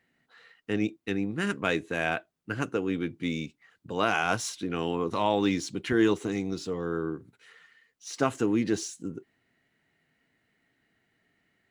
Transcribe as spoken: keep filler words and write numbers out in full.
And he and he meant by that, not that we would be blessed, you know, with all these material things or stuff that we just